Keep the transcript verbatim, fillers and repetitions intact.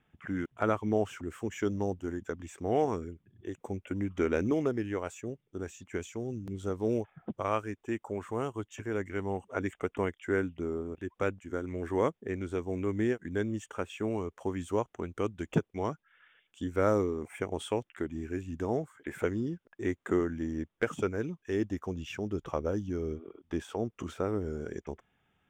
plus alarmant sur le fonctionnement de l'établissement, heu et compte tenu de la non-amélioration de la situation, nous avons, par arrêté conjoint, retiré l'agrément à l'exploitant actuel de l'EHPAD du Val-Montjoie et nous avons nommé une administration, heu, provisoire pour une période de quatre mois qui va, heu, faire en sorte que les résidents, les familles et que les personnels aient des conditions de travail, heu, décentes. Tout ça, heu, est en